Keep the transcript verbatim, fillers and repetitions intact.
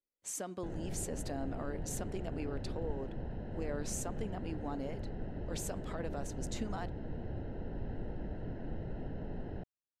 some belief system or something that we were told where something that we wanted or some part of us was too much